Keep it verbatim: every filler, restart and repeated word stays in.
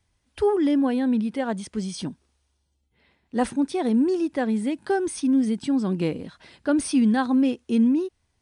tous les moyens militaires à disposition. La frontière est militarisée comme si nous étions en guerre, comme si une armée ennemie